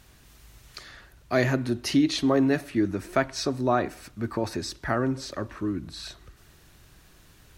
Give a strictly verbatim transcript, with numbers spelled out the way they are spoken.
I had to teach my nephew the facts of life because his parents are prudes.